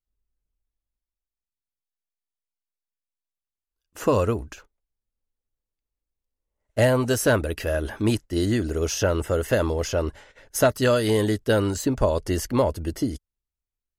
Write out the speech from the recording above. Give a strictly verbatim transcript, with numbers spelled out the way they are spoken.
Förord. En decemberkväll, mitt i julruschen för fem år sedan, satt jag i en liten sympatisk matbutik.